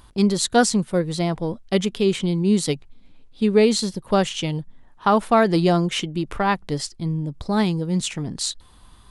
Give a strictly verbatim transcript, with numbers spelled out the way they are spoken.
In discussing, for example, education in music, he raises the question how far the young should be practiced in the playing of instruments.